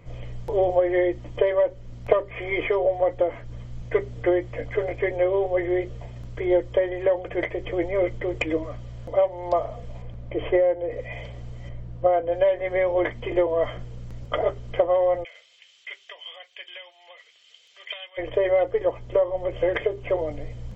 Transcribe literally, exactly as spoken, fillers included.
Uumajyit, teivät totsi suumata tuttuit, sunnatinne uumajyit, piiottaili longtulta tuinius tutlunga. Amma, kisiani, vaana näin me ultilunga, kaktavavan tuttuhattelaumma, nutaivan teivää pilohtlaumassa hylsätsumani.